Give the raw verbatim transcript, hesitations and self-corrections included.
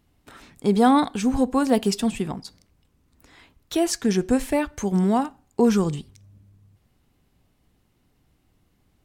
Eh bien, je vous propose la question suivante. Qu'est-ce que je peux faire pour moi aujourd'hui ?